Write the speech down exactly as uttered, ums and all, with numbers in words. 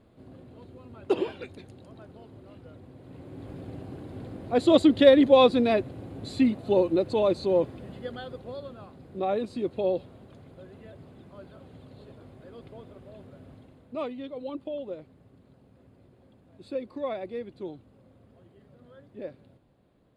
I saw some candy bars in that seat floating. That's all I saw. Did you get them out of the pole or no? No, I didn't see a pole. Did you get? Oh, is that, shit, are those both of the poles there? No, you got one pole there. The same cry. I gave it to him. Oh, you gave it to him already? Yeah.